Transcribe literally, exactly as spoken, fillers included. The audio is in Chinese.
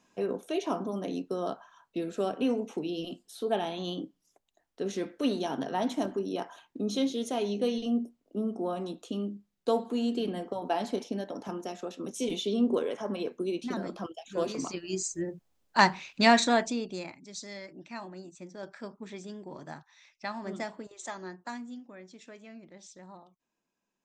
有非常重的一个，比如说利物浦音、苏格兰音都是不一样的，完全不一样。你甚至在一个英英国，你听都不一定能够完全听得懂他们在说什么，即使是英国人，他们也不一定听得懂他们在说什么。有意思，有意思。啊，你要说到这一点，就是你看我们以前做的客户是英国的，然后我们在会议上呢，当英国人去说英语的时候，